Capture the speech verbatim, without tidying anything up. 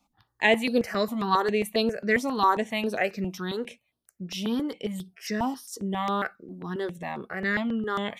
as you can tell from a lot of these things, there's a lot of things I can drink. Gin is just not one of them, and I'm not